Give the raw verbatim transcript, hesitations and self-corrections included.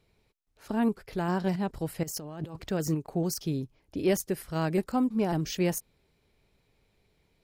Frank Klare, Herr Professor Doktor Sinkowski, die erste Frage kommt mir am schwersten.